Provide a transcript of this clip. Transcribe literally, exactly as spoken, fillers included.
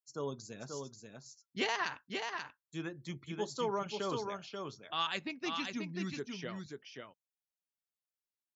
still exist. Still exist. Yeah, yeah. Do that? Do people do they, still do run people shows? Still there? run shows there? Uh, I think they just uh, do music shows. Music show.